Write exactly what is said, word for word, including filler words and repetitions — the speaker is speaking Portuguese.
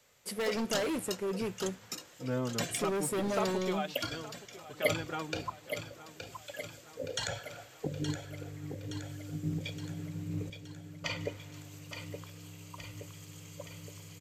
te perguntar isso, você acredita? Não, não. Se sabe, você por, não... sabe por que eu acho que não? Porque ela lembrava muito.